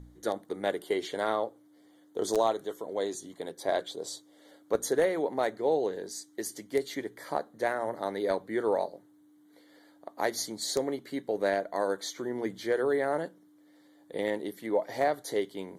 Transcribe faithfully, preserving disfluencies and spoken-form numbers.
dump the medication out. There's a lot of different ways that you can attach this. But today what my goal is, is to get you to cut down on the albuterol. I've seen so many people that are extremely jittery on it, and if you have taken